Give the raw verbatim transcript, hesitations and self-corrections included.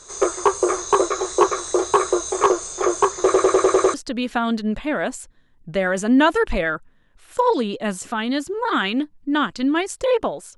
To be found in Paris, there is another pair, fully as fine as mine, not in my stables.